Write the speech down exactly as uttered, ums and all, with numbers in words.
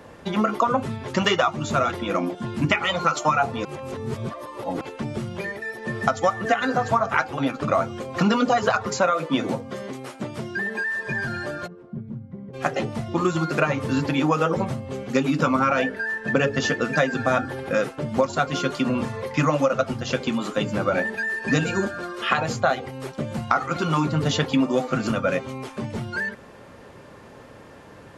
يجمر كله كندا إذا أكل سرعة نيرهم أنت عينك تصورات نيرهم أتصور أنت عينك تصورات عقلوني أرتقراي كندا من تايز أكل سرعة نيرهم حتى كل زبط تقراي زتري وذرهم قال لي تمهاراي برد تش تايز بال بورصات الشكيمون في رون ورقة تشكيمو زخيز نبره قال لي حارستاي عرض النويت تشكيمو دوفر زنبره